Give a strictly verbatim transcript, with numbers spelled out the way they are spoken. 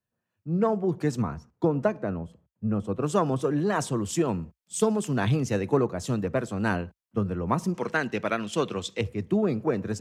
No busques más. Contáctanos. Nosotros somos la solución. Somos una agencia de colocación de personal donde lo más importante para nosotros es que tú encuentres